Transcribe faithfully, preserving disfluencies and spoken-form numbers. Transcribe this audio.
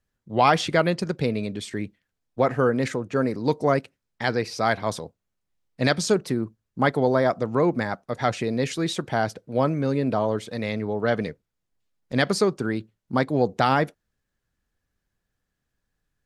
why she got into the painting industry, what her initial journey looked like as a side hustle. In episode two, Michael will lay out the roadmap of how she initially surpassed one million dollars in annual revenue. In episode three, Michael will dive